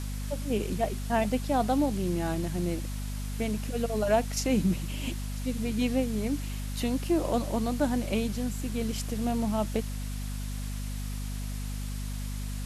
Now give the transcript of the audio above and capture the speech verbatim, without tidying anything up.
Tabii ya içerideki adam olayım yani hani beni köle olarak şey mi bir bilgi vereyim. Çünkü on- ona da hani agency geliştirme muhabbet